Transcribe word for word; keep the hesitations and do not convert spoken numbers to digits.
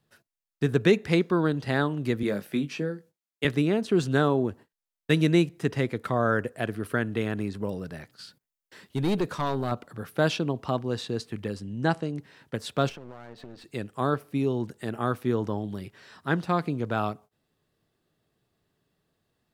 Did the big paper in town give you a feature? If the answer is no, then you need to take a card out of your friend Danny's Rolodex. You need to call up a professional publicist who does nothing but specializes in our field and our field only. I'm talking about